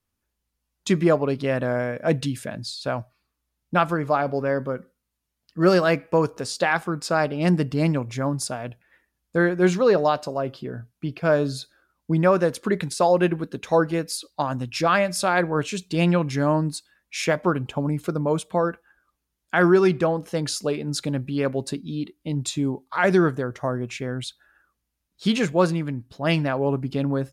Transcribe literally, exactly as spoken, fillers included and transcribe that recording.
to be able to get a, a defense. So not very viable there, but really like both the Stafford side and the Daniel Jones side. There, there's really a lot to like here because we know that it's pretty consolidated with the targets on the Giants side where it's just Daniel Jones, Shepard, and Tony for the most part. I really don't think Slayton's going to be able to eat into either of their target shares. He just wasn't even playing that well to begin with.